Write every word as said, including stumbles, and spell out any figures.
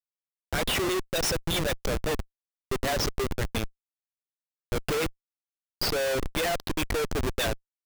Actually, that's a p vector, but it has a different name. Okay? So you have to be careful with that.